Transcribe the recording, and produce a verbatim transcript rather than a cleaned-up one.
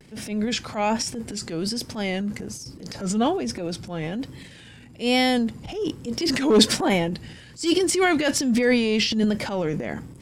fingers crossed that this goes as planned, because it doesn't always go as planned. And hey, it did go as planned. So you can see where I've got some variation in the color there.